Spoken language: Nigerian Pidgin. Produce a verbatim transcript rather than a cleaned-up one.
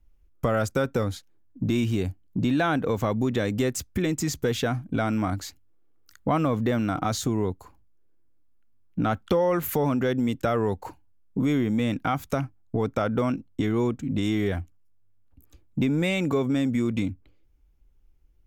Parastatals dey here. The land of Abuja gets plenty special landmarks. One of them na Aso Rock. Na tall four hundred meter rock wey remain after water don erode the area. The main government building